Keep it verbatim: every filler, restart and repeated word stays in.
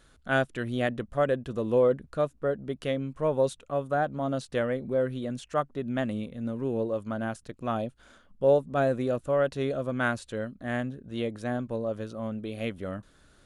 After he had departed to the Lord, Cuthbert became provost of that monastery, where he instructed many in the rule of monastic life, both by the authority of a master and the example of his own behavior.